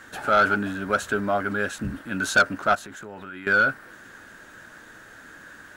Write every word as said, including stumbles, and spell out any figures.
As when there's a Western Amalgamation in the seven classics over the year.